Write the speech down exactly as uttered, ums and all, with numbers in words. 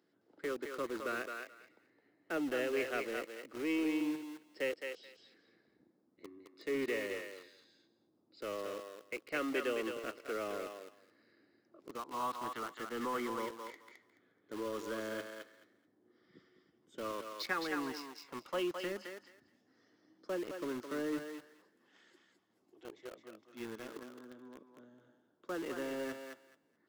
Peel the covers back, and there we have it, green tips in two days. So it can be done after all. We've got lots more to actually, the more you look, the more's there. So challenge completed, plenty coming through. I don't see that view of that one. Plenty there.